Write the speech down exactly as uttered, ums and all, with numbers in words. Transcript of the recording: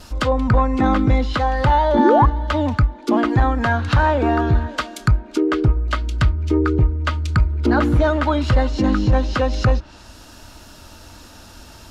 Mbona umeshalala, mbona una haya, nafsi yangu isha sha sha sha sha.